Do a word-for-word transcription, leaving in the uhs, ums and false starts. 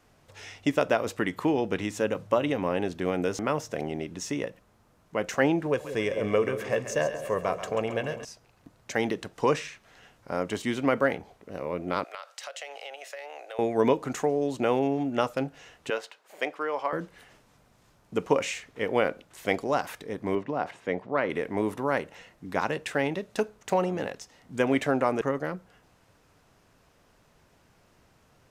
He thought that was pretty cool, but he said, a buddy of mine is doing this mouse thing, you need to see it. I trained with the Emotive headset for about twenty minutes, trained it to push, uh, just using my brain, you know, not, not touching anything, no remote controls, no nothing, just think real hard. The push, it went, think left, it moved left, think right, it moved right. Got it trained, it took twenty minutes. Then we turned on the program.